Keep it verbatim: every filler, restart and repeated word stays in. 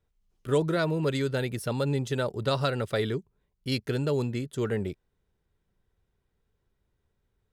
Programme మరియు దానికి సంబంధించిన ఉదాహరణ ఫైలు, ఈ క్రింద ఉంది చూడండి.